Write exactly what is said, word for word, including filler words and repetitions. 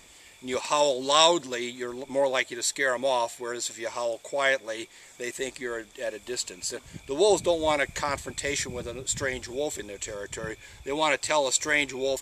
and you howl loudly, you're more likely to scare them off, whereas if you howl quietly, they think you're at a distance. The wolves don't want a confrontation with a strange wolf in their territory. They want to tell a strange wolf